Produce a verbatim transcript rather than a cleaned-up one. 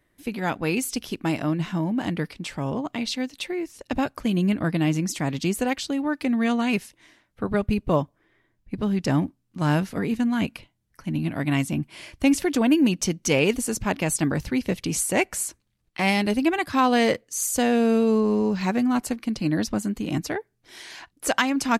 figure out ways to keep my own home under control, I share the truth about cleaning and organizing strategies that actually work in real life for real people, people who don't love or even like cleaning and organizing. Thanks for joining me today. This is podcast number three fifty-six, and I think I'm going to call it, So Having Lots of Containers Wasn't the Answer. So I am talking